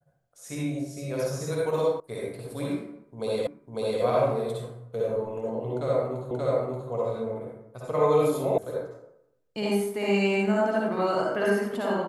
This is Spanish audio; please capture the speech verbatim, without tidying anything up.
Sí, sí, o sea, sí recuerdo que, que fui, me, lle- me llevaron, de hecho, pero no, nunca, nunca, nunca, nunca guardé el nombre. ¿Has probado el sumo, Fred? Este, no, no lo he probado, pero sí he escuchado